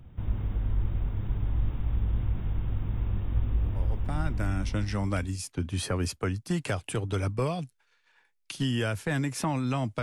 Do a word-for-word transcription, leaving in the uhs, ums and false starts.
D'un jeune journaliste du service politique, Arthur Delaborde, qui a fait un excellent